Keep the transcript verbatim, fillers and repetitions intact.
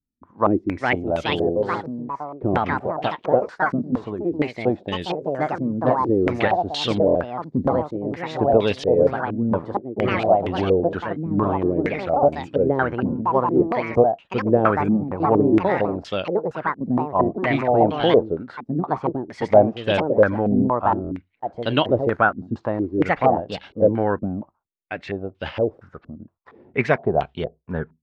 rising sea level, solution is net zero gets us somewhere, stability of will just rely away itself. But now I think one of the things that but now I think one of the things that are equally important, but then they're, they're more about they're not necessarily about the sustainability of the planet, they're more about actually the, the health of the planet. Exactly that, yeah. No.